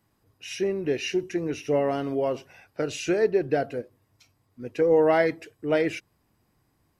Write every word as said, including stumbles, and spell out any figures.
Seeing the shooting star and was persuaded that a meteorite lay